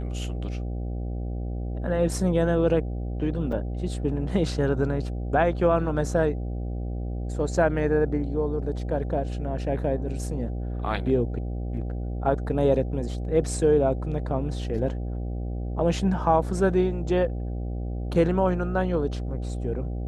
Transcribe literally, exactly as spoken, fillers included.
musundur? Yani hepsini genel olarak duydum da hiçbirinin ne işe yaradığını hiç... Belki o an o mesela sosyal medyada bilgi olur da çıkar karşına aşağı kaydırırsın ya. Aynen. Bir okuyup aklına yer etmez işte. Hepsi öyle aklında kalmış şeyler. Ama şimdi hafıza deyince kelime oyunundan yola çıkmak istiyorum.